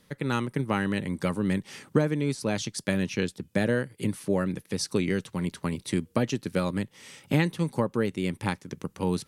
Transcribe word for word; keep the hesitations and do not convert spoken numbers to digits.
economic environment and government revenue slash expenditures to better inform the fiscal year twenty twenty-two budget development and to incorporate the impact of the proposed